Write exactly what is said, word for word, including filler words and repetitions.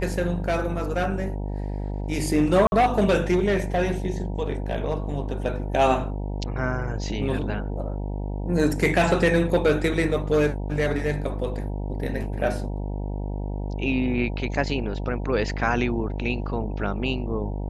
que ser un carro más grande. Y si no, no, convertible está difícil por el calor, como te platicaba. Ah, sí, no, verdad. ¿Qué caso tiene un convertible y no poderle abrir el capote? No tiene caso. ¿Y qué casinos? Por ejemplo, Excalibur, Lincoln, Flamingo.